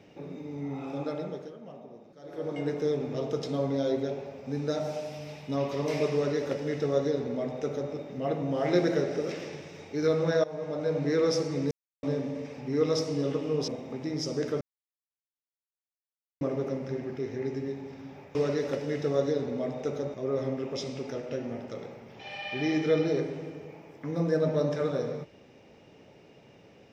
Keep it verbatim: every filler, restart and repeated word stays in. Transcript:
ನೋಂದಣಿ ಬೇಕಾದ್ರೆ ಮಾಡ್ಕೋಬೋದು. ಕಾರ್ಯಕ್ರಮ ನಡೀತಾ ಭಾರತ ಚುನಾವಣಾ ಆಯೋಗದಿಂದ ನಾವು ಕ್ರಮಬದ್ಧವಾಗಿ ಕಟ್ಟುನಿಟ್ಟವಾಗಿ ಮಾಡ್ತಕ್ಕಂಥ ಮಾಡಿ ಮಾಡಲೇಬೇಕಾಗ್ತದೆ. ಇದನ್ನು ಅವರು ಮೊನ್ನೆ B L S B L S ಎಲ್ಲರನ್ನೂ ಮೀಟಿಂಗ್ ಸಭೆ ಮಾಡಬೇಕಂತ ಹೇಳಿಬಿಟ್ಟು ಹೇಳಿದ್ದೀವಿ. ಕಟ್ಟುನಿಟ್ಟವಾಗಿ ಮಾಡ್ತಕ್ಕಂಥ ಅವರು ಹಂಡ್ರೆಡ್ ಪರ್ಸೆಂಟು ಕರೆಕ್ಟಾಗಿ ಮಾಡ್ತಾರೆ. ಇಡೀ ಇದರಲ್ಲಿ ಇನ್ನೊಂದು ಏನಪ್ಪ ಅಂತ ಹೇಳಿದ್ರೆ